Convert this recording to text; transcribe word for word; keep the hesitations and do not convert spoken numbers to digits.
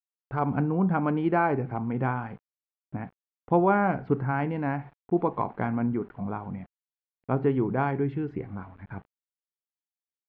ทำอันนู้นทำอันนี้ได้แต่ทำไม่ได้นะเพราะว่าสุดท้ายเนี่ยนะผู้ประกอบการวันหยุดของเราเนี่ยเราจะอยู่ได้ด้วยชื่อเสียงเรานะครับ